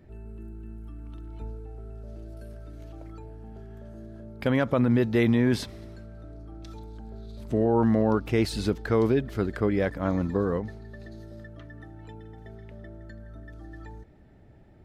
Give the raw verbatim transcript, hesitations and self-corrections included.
Coming up on the midday news, four more cases of COVID for the Kodiak Island Borough.